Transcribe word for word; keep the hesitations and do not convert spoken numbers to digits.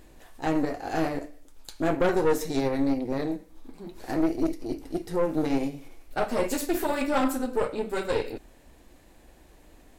And uh, my brother was here in England, mm-hmm. and he, he, he told me... Okay, just before we go on to the bro- your brother,